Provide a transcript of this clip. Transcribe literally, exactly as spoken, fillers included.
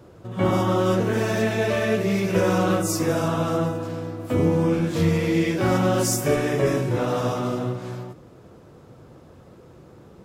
fulgida stella